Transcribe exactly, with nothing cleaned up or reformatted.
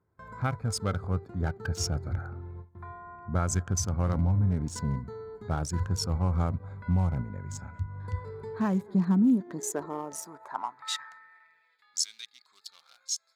هر کس برای خود یک قصه داره. بعضی قصه ها را ما می نویسیم، بعضی قصه ها هم ما را می نویسن. حیف که همه قصه ها زود تمام بشن. زندگی کوتاه است.